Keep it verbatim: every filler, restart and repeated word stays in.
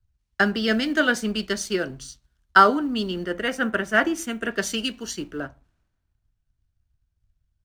Enviament de les invitacions a un mínim de tres empresaris sempre que sigui possible.